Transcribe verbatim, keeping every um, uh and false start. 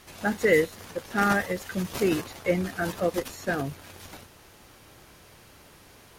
That is, the power is complete in and of itself.